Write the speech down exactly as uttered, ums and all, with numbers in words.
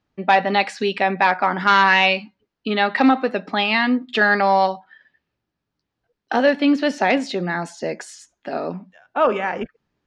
by the next week I'm back on high. You know, come up with a plan, journal, other things besides gymnastics though. Oh yeah. You